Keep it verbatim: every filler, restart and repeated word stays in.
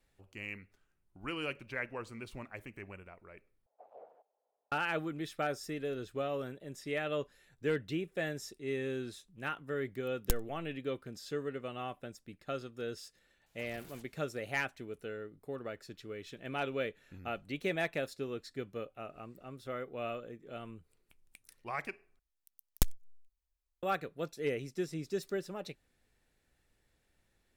game. Really like the Jaguars in this one. I think they win it outright. I wouldn't be surprised to see that as well. And in Seattle, their defense is not very good. They're wanting to go conservative on offense because of this, and because they have to with their quarterback situation. And by the way, mm-hmm. uh, D K Metcalf still looks good, but uh, I'm I'm sorry. Well, um, Lockett. Lockett. What's yeah? He's just he's disparate so much.